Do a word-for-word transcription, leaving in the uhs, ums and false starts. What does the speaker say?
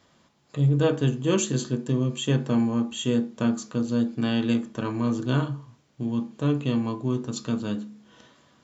Когда ты ждешь, если ты вообще там вообще, так сказать, на электромозга, вот так я могу это сказать.